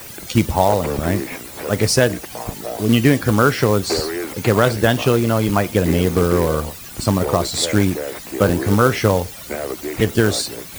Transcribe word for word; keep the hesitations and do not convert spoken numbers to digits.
keep hauling, right? Like I said, when you're doing commercial, it's like a residential, you know, you might get a neighbor or someone across the street. But in commercial, if there's